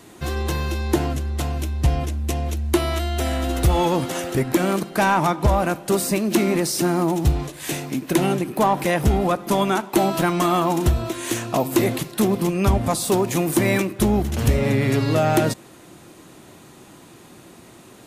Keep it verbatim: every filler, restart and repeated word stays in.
Pegando carro agora, tô sem direção. Entrando em qualquer rua, tô na contramão. Ao ver que tudo não passou de um vento pelas...